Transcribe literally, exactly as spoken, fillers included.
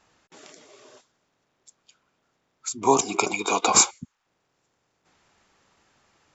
сборник анекдотов